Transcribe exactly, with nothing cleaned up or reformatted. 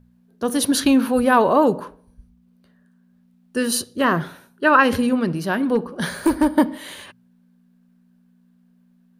Dat is misschien voor jou ook. Dus ja, jouw eigen Human Design boek.